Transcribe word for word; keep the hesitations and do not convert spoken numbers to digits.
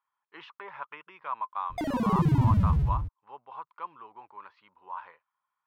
عشق حقیقی کا مقام جو آپ کو عطا ہوا وہ بہت کم لوگوں کو نصیب ہوا ہے۔